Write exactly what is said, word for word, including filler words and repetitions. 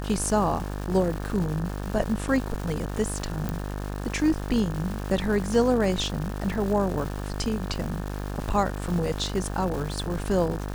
She saw Lord Combe but infrequently at this time, the truth being that her exhilaration and her war work fatigued him, apart from which his hours were filled